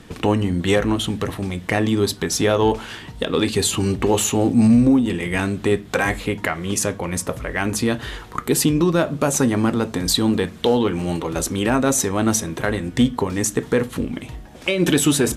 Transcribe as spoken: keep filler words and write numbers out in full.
Otoño-invierno, es un perfume cálido, especiado, ya lo dije, suntuoso, muy elegante, traje, camisa con esta fragancia, porque sin duda vas a llamar la atención de todo el mundo, las miradas se van a centrar en ti con este perfume. Entre sus